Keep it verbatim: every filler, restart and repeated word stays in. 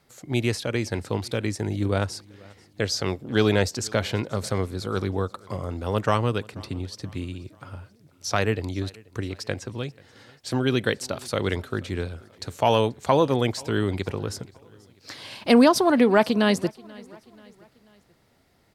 media studies and film studies in the U S. There's some really nice discussion of some of his early work on melodrama that continues to be uh, cited and used pretty extensively. Some really great stuff, so I would encourage you to, to follow follow the links through and give it a listen. And we also wanted to recognize that